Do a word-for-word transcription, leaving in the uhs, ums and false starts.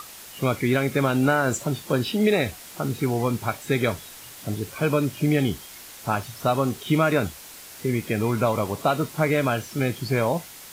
중학교 일 학년 때 만난 삼십 번 신민혜, 삼십오 번 박세경, 삼십팔 번 김현희, 사십사 번 김아련, 재밌게 놀다 오라고 따뜻하게 말씀해 주세요.